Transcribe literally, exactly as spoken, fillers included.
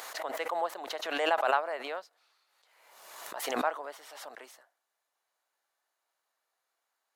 Les conté cómo ese muchacho lee la palabra de Dios, mas sin embargo ves esa sonrisa.